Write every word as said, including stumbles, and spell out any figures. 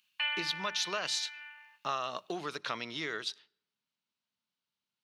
is much less uh, over the coming years.